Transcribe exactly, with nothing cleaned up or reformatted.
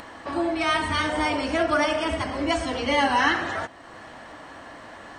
Cumbia, salsa, y me dijeron por ahí que hasta cumbia sonidera, ¿verdad?